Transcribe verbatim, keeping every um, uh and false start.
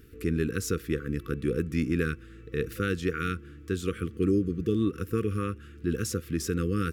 لكن للأسف يعني قد يؤدي إلى فاجعة تجرح القلوب وبظل أثرها للأسف لسنوات